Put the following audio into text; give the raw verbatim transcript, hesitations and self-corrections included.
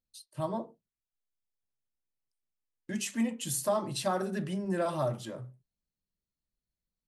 Tamam. üç bin üç yüz, tam içeride de bin lira harca.